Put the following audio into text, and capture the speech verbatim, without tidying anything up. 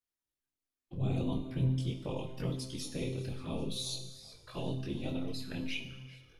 While on Prinkipo, Trotsky stayed at a house called the Yellow Mansion.